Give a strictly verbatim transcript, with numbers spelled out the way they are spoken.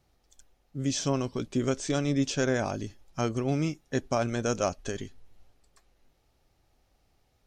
Vi sono coltivazioni di cereali, agrumi e palme da datteri.